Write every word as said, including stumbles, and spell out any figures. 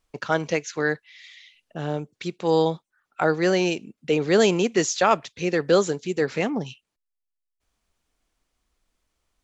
context where um, people are really, they really need this job to pay their bills and feed their family.